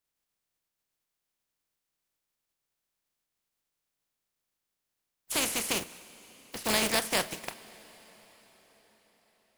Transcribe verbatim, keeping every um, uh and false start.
Sí, sí, sí. Es una isla asiática.